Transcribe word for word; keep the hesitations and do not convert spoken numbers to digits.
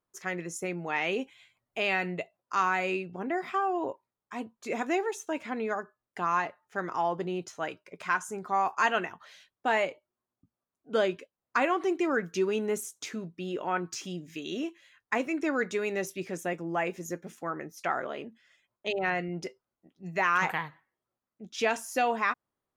kind of the same way. And I wonder how I have they ever like how New York got from Albany to like a casting call? I don't know. But like, I don't think they were doing this to be on T V. I think they were doing this because like life is a performance, darling. And that okay. just so happened